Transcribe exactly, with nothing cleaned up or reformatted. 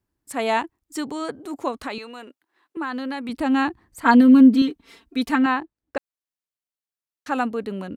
फिसाया जोबोद दुखुआव थायोमोन मानोना बिथाङा सानोमोन दि बिथाङा खालामबोदोंमोन।